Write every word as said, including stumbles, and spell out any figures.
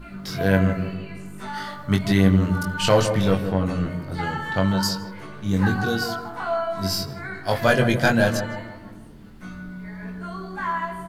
ähm, mit dem Schauspieler von also Thomas Ian Nicholas ist auch weiter bekannt als